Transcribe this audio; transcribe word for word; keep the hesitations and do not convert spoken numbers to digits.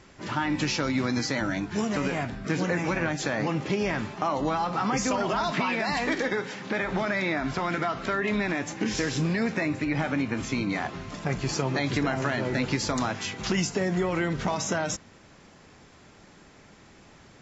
time to show you in this airing. one a m So what did I say? one p m Oh, well, I might do it at one p m But at one a m So in about thirty minutes, there's new things that you haven't even seen yet. Thank you so much. Thank you, my friend. Thank you so much. Please stay in the ordering process.